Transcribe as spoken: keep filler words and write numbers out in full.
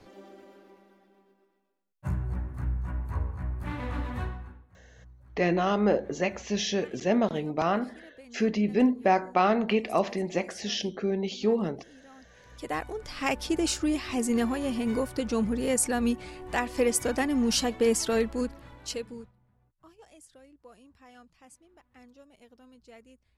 Der Name Sächsische Semmeringbahn für die Windbergbahn geht auf den sächsischen König Johann که در اون تأکیدش روی هزینه‌های هنگفت جمهوری اسلامی در فرستادن موشک به اسرائیل بود چه بود؟ آیا اسرائیل با این پیام تصمیم به انجام اقدام جدید